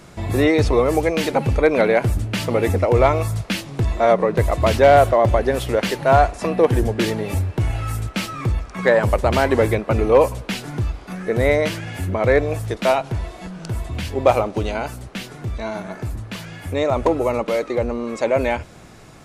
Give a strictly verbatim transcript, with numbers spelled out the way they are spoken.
Jadi sebelumnya mungkin kita puterin kali ya, sembari kita ulang uh, project apa aja atau apa aja yang sudah kita sentuh di mobil ini. Oke, yang pertama di bagian depan dulu. Ini kemarin kita ubah lampunya. Nah, ini lampu bukan lampu E tiga puluh enam sedan ya.